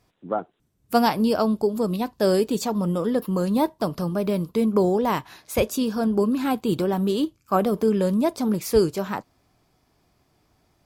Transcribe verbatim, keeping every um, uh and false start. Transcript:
Vâng. Vâng ạ, như ông cũng vừa mới nhắc tới thì trong một nỗ lực mới nhất, Tổng thống Biden tuyên bố là sẽ chi hơn bốn mươi hai tỷ đô la Mỹ, gói đầu tư lớn nhất trong lịch sử cho hạ